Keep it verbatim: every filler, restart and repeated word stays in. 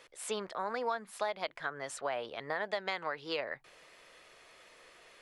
It seemed only one sled had come this way, and none of the men were here.